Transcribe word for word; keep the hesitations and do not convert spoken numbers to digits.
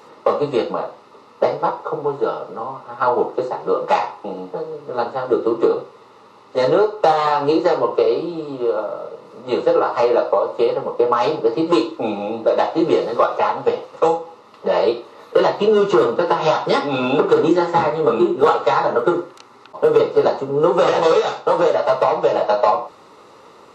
Còn cái việc mà đánh bắt không bao giờ nó hao hụt cái sản lượng cả, làm sao được thủ trưởng? Nhà nước ta nghĩ ra một cái điều rất là hay là có chế ra một cái máy, một cái thiết bị ừ. đặt dưới biển để gọi cá nó về. Không. Đấy, tức là cái ngư trường ta ta hẹp nhé, ừ. nó cần đi ra xa nhưng mà cái gọi cá là nó cứ nó về, thế là chúng nó về mới à, nó về là ta tóm, về là ta tóm.